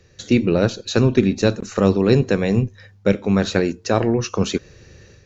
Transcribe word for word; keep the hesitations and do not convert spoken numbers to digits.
comestibles s'han utilitzat fraudulentament per comercialitzar-los com si